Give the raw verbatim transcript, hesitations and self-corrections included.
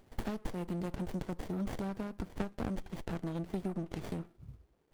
Zwei Zeugen der Konzentrationslager befragte Ansprechpartnerin für Jugendliche.